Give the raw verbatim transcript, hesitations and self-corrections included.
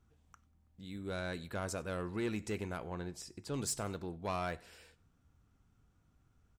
you uh, you guys out there are really digging that one, and it's it's understandable why.